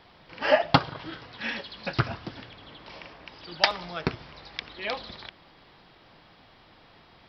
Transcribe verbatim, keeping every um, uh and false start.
Tu bala no mate. Eu?